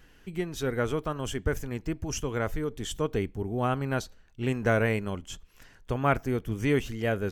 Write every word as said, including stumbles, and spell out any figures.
Η Higgins εργαζόταν ως υπεύθυνη τύπου στο γραφείο της τότε Υπουργού Άμυνας Linda Reynolds. Το Μάρτιο του δύο χιλιάδες